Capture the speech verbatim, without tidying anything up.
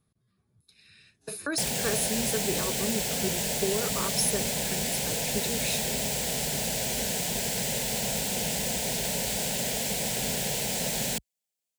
The first pressings of the album included four offset prints by Peter Shreed.